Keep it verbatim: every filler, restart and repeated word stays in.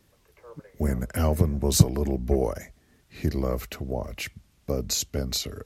When Alvin was a little boy, he loved to watch Bud Spencer